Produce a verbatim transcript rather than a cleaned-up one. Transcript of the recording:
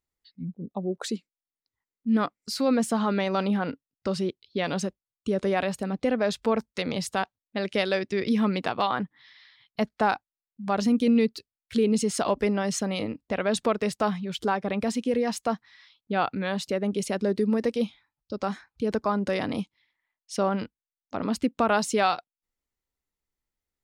niin kuin avuksi? No Suomessahan meillä on ihan tosi hieno se tietojärjestelmä Terveysportti, mistä melkein löytyy ihan mitä vaan. Että varsinkin nyt kliinisissä opinnoissa niin Terveysportista, just lääkärin käsikirjasta ja myös tietenkin sieltä löytyy muitakin tota, tietokantoja, niin se on varmasti paras ja